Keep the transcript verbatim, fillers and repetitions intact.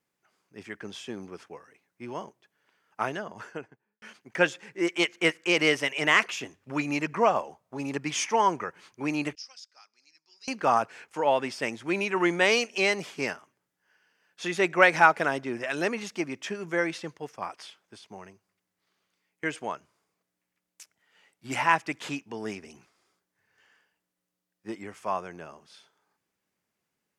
if you're consumed with worry. You won't. I know. Because it, it, it is an inaction. We need to grow. We need to be stronger. We need to trust God. We need to believe God for all these things. We need to remain in Him. So you say, Greg, how can I do that? And let me just give you two very simple thoughts this morning. Here's one. You have to keep believing that your Father knows.